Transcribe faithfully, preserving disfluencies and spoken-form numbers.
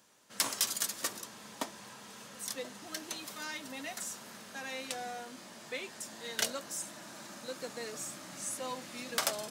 It's been twenty-five minutes that I uh, baked, and it looks, look at this, so beautiful.